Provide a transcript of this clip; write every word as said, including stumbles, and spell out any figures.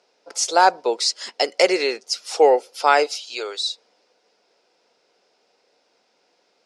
Slab Books and edited it for five years.